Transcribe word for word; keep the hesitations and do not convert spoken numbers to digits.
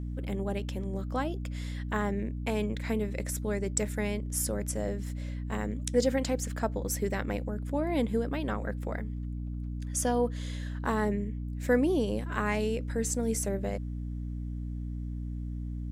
and what it can look like, um, and kind of explore the different sorts of, um, the different types of couples who that might work for and who it might not work for. So um, for me, I personally serve it